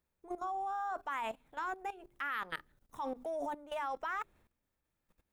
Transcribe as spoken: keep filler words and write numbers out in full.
มึงก็เวอร์ไปแล้วในอ่างอ่ะของกูคนเดียวปะ